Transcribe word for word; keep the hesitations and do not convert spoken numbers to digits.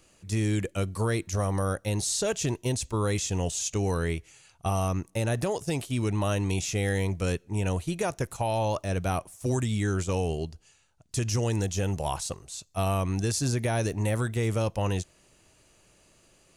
dude, a great drummer, and such an inspirational story. Um, and I don't think he would mind me sharing, but, you know, he got the call at about forty years old to join the Gin Blossoms. Um, this is a guy that never gave up on his